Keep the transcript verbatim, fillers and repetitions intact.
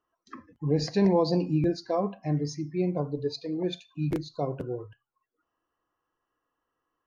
Wriston was an Eagle Scout and recipient of the Distinguished Eagle Scout Award.